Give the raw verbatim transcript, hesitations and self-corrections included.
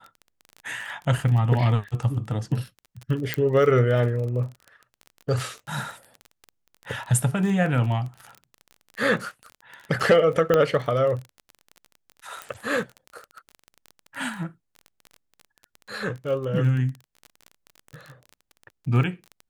آخر معلومة قريتها في الدراسات. مش مبرر يعني والله. هستفاد إيه يعني لما أعرف؟ تاكل تاكل عيش وحلاوة. يلا يا ابني. جميل. دوري.